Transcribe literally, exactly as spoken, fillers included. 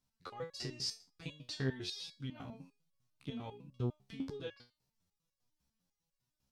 artists, painters, you know, you know, the people that